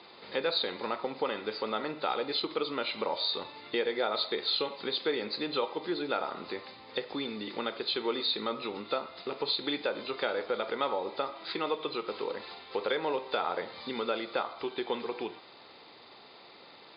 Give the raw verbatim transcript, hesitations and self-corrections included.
È da sempre una componente fondamentale di Super Smash Bros. E regala spesso le esperienze di gioco più esilaranti. È quindi una piacevolissima aggiunta la possibilità di giocare per la prima volta fino ad otto giocatori. Potremo lottare in modalità tutti contro tutti